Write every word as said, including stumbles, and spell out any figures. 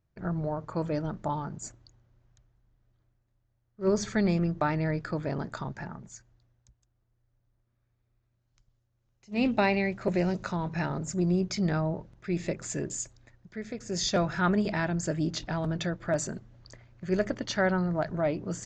or more covalent bonds. Rules for naming binary covalent compounds. To name binary covalent compounds, we need to know prefixes. The prefixes show how many atoms of each element are present. If we look at the chart on the right, we'll see